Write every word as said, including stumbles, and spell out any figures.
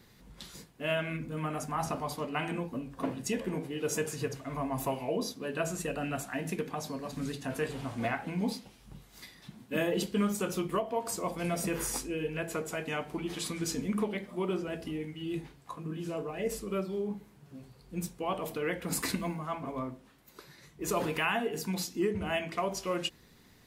Ähm, wenn man das Masterpasswort lang genug und kompliziert genug wählt, das setze ich jetzt einfach mal voraus, weil das ist ja dann das einzige Passwort, was man sich tatsächlich noch merken muss. Äh, ich benutze dazu Dropbox, auch wenn das jetzt äh, in letzter Zeit ja politisch so ein bisschen inkorrekt wurde, seit die irgendwie Condoleezza Rice oder so ins Board of Directors genommen haben, aber ist auch egal, es muss irgendein Cloud Storage